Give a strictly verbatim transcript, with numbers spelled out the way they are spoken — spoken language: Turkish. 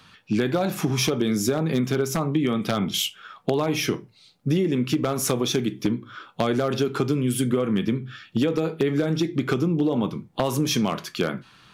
Legal fuhuşa benzeyen enteresan bir yöntemdir. Olay şu: diyelim ki ben savaşa gittim, aylarca kadın yüzü görmedim ya da evlenecek bir kadın bulamadım, azmışım artık yani.